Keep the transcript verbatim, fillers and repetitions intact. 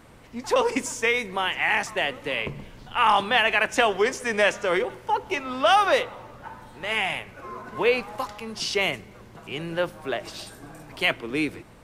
You totally saved my ass that day. Oh man, I gotta tell Winston that story. He'll fucking love it. Man, Wei fucking Shen in the flesh. I can't believe it.